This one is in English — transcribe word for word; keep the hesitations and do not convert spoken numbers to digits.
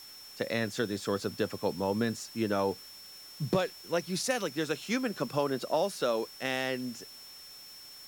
to answer these sorts of difficult moments, you know. But like you said, like there's a human component also, and